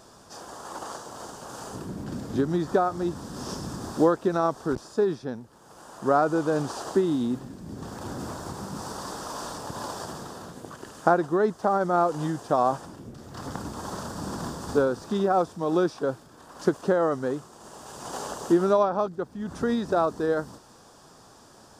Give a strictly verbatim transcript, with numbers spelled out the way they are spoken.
Jimmy's got me working on precision rather than speed. Had a great time out in Utah. The Ski House Militia took care of me. Even though I hugged a few trees out there,